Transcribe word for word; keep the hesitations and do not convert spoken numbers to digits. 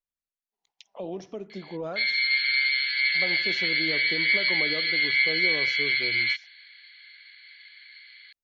Alguns particulars van fer servir el temple com a lloc de custòdia dels seus béns.